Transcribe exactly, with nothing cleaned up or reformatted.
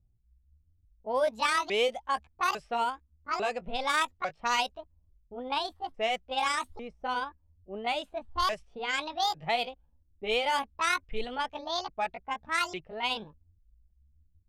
ओ जावेद अख्तर सँ अलग भेलाक पछाति उन्नैस सए तेरासी सँ उन्नैस सए छियानवे धरि तेरह टा फिल्मक लेल पटकथा लिखलनि।